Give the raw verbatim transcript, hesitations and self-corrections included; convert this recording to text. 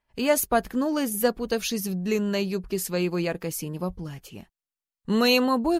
Я споткнулась, запутавшись в длинной юбке своего ярко-синего платья. Моему бойфренду